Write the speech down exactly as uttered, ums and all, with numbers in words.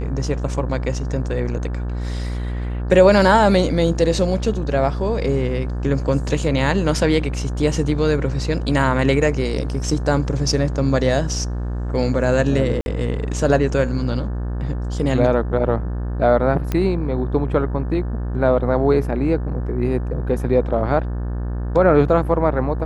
de cierta forma que asistente de biblioteca. Pero bueno, nada, me, me interesó mucho tu trabajo, eh, que lo encontré genial, no sabía que existía ese tipo de profesión y nada, me alegra que, que existan profesiones tan variadas como para darle eh, salario a todo el mundo, ¿no? Genial. Claro, claro. La verdad, sí, me gustó mucho hablar contigo. La verdad, voy de salida, como te dije, tengo que salir a trabajar. Bueno, de otra forma remota.